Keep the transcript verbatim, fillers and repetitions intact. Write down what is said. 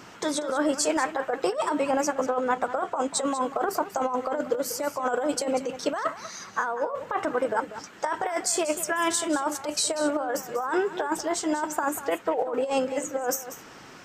जो रही नाटकटी अभिज्ञान शाकुंतलम नाटकर पंचम अंकर सप्तम अंकर दृश्य कौन रही आम देखा आउ पाठ पढ़ा तापर अच्छी explanation of textual words one translation of Sanskrit to Odia English words